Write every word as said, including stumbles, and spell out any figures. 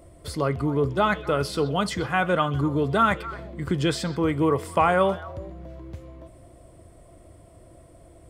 like Google Doc does. So once you have it on Google Doc, you could just simply go to File,